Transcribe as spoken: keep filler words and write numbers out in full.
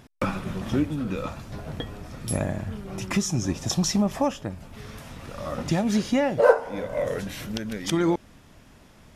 Was will denn da? Ja, die küssen sich, das muss ich mir vorstellen. Die haben sich hier. Ja, Entschuldigung.